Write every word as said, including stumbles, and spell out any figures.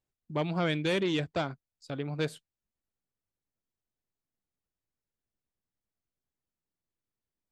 Vamos a vender y ya está. Salimos de eso.